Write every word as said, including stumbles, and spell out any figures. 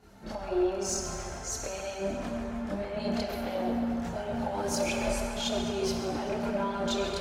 Employees spanning many different clinical and social specialties from endocrinology to